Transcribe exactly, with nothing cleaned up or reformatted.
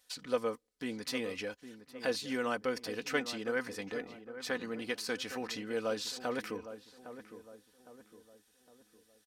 love of being the teenager, as you and I both did. At twenty, you know everything, don't you? Certainly when you get to thirty, forty, you realise how little.